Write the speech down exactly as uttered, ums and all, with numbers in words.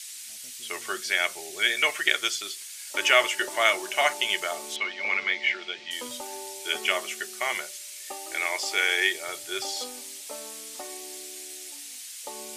So for example, and don't forget this is a JavaScript file we're talking about, so you want to make sure that you use the JavaScript comments. And I'll say uh, this